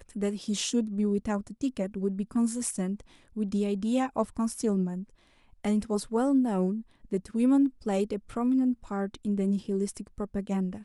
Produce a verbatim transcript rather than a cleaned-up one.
fact that he should be without a ticket would be consistent with the idea of concealment, and it was well known that women played a prominent part in the nihilistic propaganda.